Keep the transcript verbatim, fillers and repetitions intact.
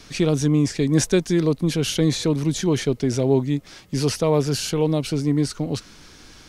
Radzymińskiej. Niestety lotnicze szczęście odwróciło się od tej załogi i została zestrzelona przez niemiecką